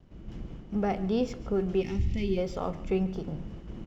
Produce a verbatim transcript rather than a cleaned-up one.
But this could be after years of drinking.